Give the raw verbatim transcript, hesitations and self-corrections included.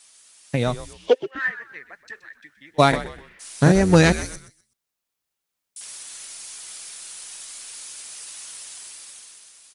Hay không? Quay. Đấy, em mời anh.